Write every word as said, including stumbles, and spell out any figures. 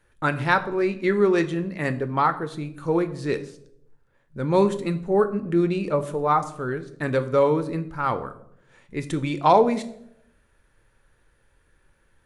Unhappily, irreligion and democracy coexist. The most important duty of philosophers and of those in power is to be always